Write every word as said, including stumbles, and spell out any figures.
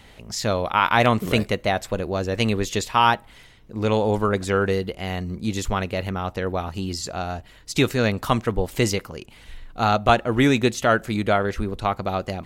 So I, I don't think right. that that's what it was. I think it was just hot, a little overexerted, and you just want to get him out there while he's uh, still feeling comfortable physically. Uh, but a really good start for Yu Darvish. We will talk about that